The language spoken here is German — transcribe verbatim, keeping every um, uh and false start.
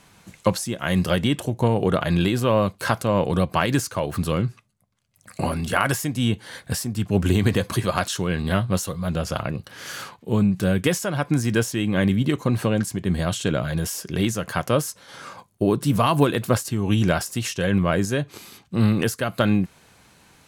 ob sie einen drei D Drucker oder einen Lasercutter oder beides kaufen sollen. Und ja, das sind die, das sind die Probleme der Privatschulen, ja, was soll man da sagen? Und äh, gestern hatten sie deswegen eine Videokonferenz mit dem Hersteller eines Lasercutters. Und die war wohl etwas theorielastig stellenweise. Es gab dann